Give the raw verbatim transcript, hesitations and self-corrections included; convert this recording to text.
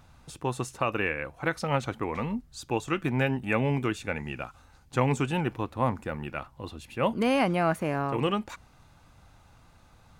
스포츠 스타들의 활약상을 살펴보는 스포츠를 빛낸 영웅들 시간입니다. 정수진 리포터와 함께합니다. 어서 오십시오. 네, 안녕하세요. 자, 오늘은 파...